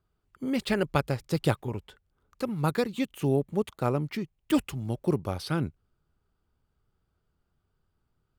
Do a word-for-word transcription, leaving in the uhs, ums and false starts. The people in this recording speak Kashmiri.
مےٚ چھنہٕ پتاہ ژےٚ کیٛاہ کوٚرتھ تہٕ مگر یہ ژوپمت قلم چھ تیُتھ موٚکر باسان۔